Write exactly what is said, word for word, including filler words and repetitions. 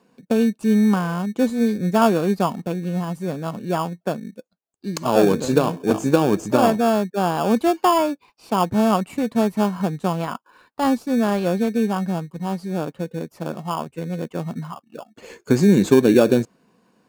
北京吗？就是你知道有一种北京它是有那种腰凳的。哦，我知道，我知道，我知道。对对对，我觉得带小朋友去推车很重要，但是呢，有一些地方可能不太适合推推车的话，我觉得那个就很好用。可是你说的腰凳